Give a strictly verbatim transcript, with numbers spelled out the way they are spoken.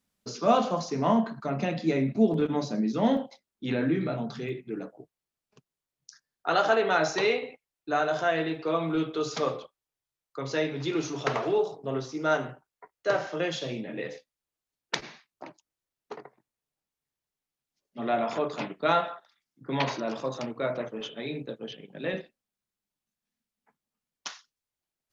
s'asseoir, forcément, que quelqu'un qui a une cour devant sa maison, il allume à l'entrée de la cour. Halakha le Maaseh, la halakha elle est comme le Tosfot. Comme ça, il nous dit le Shulchan Aruch dans le Siman Tafresh Ayin Aleph. Dans la halachot Hanouka, il commence la halachot Hanouka Tafresh Ayin, Tafresh Ayin Aleph.